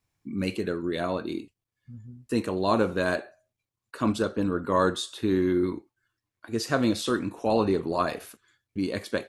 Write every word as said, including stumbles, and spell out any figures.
make it a reality. Mm-hmm. I think a lot of that comes up in regards to, I guess, having a certain quality of life, the expectation